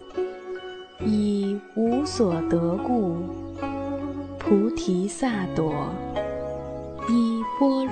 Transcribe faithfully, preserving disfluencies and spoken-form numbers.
以无所得故，菩提萨埵依般